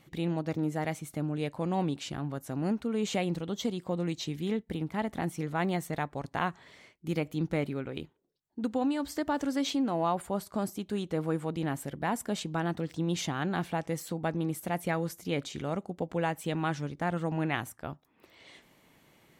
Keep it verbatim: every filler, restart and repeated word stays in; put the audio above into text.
prin modernizarea sistemului economic și a învățământului și a introducerii codului civil prin care Transilvania se raporta direct Imperiului. După o mie opt sute patruzeci și nouă au fost constituite Voivodina Sârbească și Banatul Timișan, aflate sub administrația austriecilor, cu populație majoritar românească.